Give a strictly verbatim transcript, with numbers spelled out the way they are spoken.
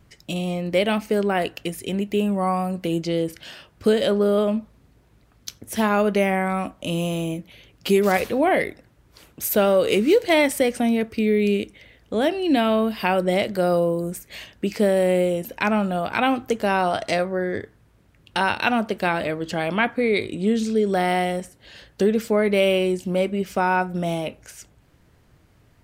and they don't feel like it's anything wrong. They just put a little towel down and get right to work. So if you've had sex on your period, let me know how that goes, because I don't know. I don't think I'll ever, I, I don't think I'll ever try it. My period usually lasts three to four days, maybe five max.